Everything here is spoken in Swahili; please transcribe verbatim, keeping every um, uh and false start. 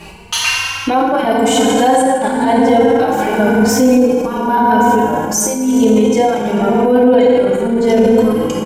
Mambo ya kushangaza na ajabu Afrika Kusini ni kwamba Afrika Kusini imejaa wanyamapori waliovunja rekodi.